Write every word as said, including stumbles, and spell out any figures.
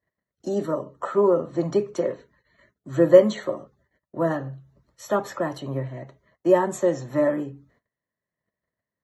evil, cruel, vindictive, revengeful, well, stop scratching your head. The answer is very